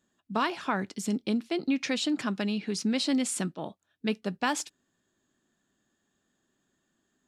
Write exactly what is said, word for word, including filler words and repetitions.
ByHeart is an infant nutrition company whose mission is simple: make the best